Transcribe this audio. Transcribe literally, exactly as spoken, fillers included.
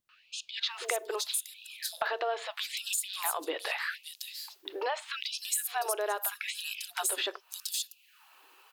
Spíčenské pnutí. Pachatelé se přijíždí na obětech. Dnes jsem řídí své moderátorky, a to však